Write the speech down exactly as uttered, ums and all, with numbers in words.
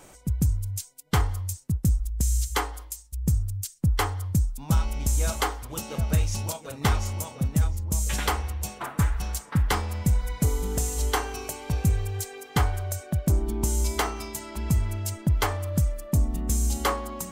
Mop me up with the bass bumping out, bumping out.